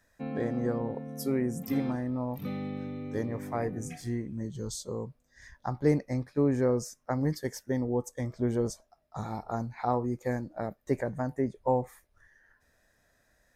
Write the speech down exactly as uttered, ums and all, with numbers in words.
then your two is D minor, then your five is G major. So I'm playing enclosures. I'm going to explain what enclosures are and how you can uh, take advantage of